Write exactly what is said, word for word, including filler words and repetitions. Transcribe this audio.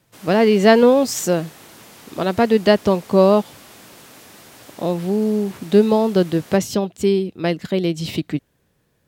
Voilà les annonces. On n'a pas de date encore. On vous demande de patienter malgré les difficultés.